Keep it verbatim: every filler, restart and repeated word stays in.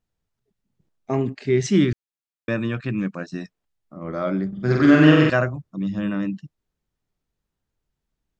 Aunque sí, el primer niño que me parece adorable. Pues el primer niño que cargo, a mí genuinamente.